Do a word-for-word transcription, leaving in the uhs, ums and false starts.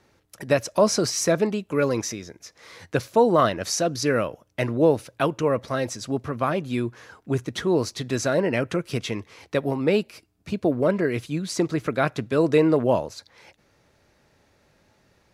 That's also seventy grilling seasons. The full line of Sub-Zero and Wolf outdoor appliances will provide you with the tools to design an outdoor kitchen that will make people wonder if you simply forgot to build in the walls.